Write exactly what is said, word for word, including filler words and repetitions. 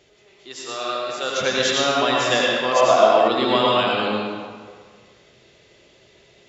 It's a, it's a traditional mindset because like, I really want my own